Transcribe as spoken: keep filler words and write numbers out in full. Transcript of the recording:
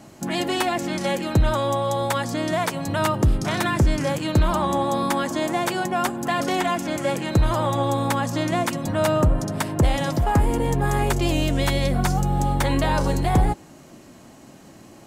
Maybe I should let you know, I should let you know, and I should let you know, I should let you know, that bit I should let you know, I should let you know, that I'm fighting my demons, and I would never